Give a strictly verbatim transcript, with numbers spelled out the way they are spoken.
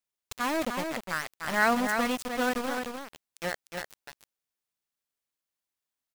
tired of it and are almost ready to throw it away.